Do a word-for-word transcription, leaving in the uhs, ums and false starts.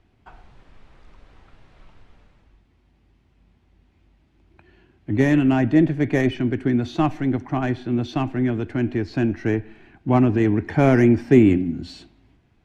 Again, an identification between the suffering of Christ and the suffering of the twentieth century, one of the recurring themes.